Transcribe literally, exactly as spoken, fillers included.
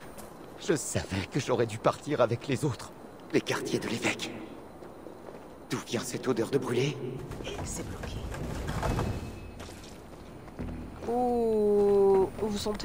Je savais que j'aurais dû partir avec les autres. Les quartiers de l'évêque. D'où vient cette odeur de brûlé? C'est bloqué. Oh, vous sentez